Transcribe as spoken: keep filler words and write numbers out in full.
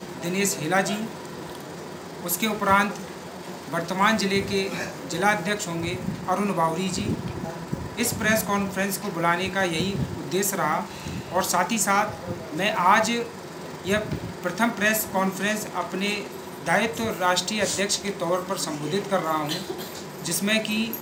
दिनेश हेला जी। उसके उपरांत वर्तमान ज़िले के जिला अध्यक्ष होंगे अरुण बावरी जी। इस प्रेस कॉन्फ्रेंस को बुलाने का यही उद्देश्य रहा और साथ ही साथ मैं आज यह प्रथम प्रेस कॉन्फ्रेंस अपने दायित्व राष्ट्रीय अध्यक्ष के तौर पर संबोधित कर रहा हूं, जिसमें कि